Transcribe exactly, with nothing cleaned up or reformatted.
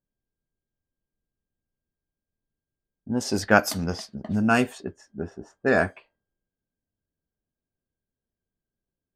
And this has got some, this, the knife, it's, this is thick.